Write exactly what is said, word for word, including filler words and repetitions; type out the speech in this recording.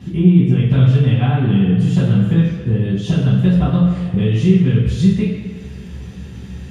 et directeur général euh, du Shazam Fest, euh, Shazam Fest pardon, euh, Gilles Pgitic.